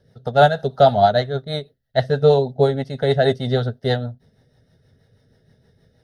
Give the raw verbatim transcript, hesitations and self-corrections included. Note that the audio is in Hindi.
तो पता नहीं तुक्का मारा है, क्योंकि ऐसे तो कोई भी चीज, कई सारी चीजें हो सकती है।